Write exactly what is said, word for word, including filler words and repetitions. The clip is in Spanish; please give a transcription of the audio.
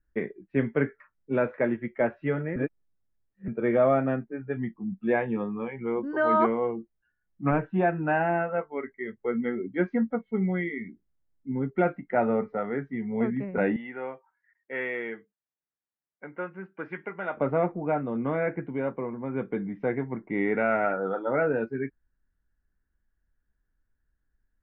eh, siempre las calificaciones se entregaban antes de mi cumpleaños, ¿no? Y luego como no. yo no hacía nada porque pues me, yo siempre fui muy, muy platicador, ¿sabes? Y muy okay. distraído. Eh, entonces pues siempre me la pasaba jugando. No era que tuviera problemas de aprendizaje porque era a la hora de hacer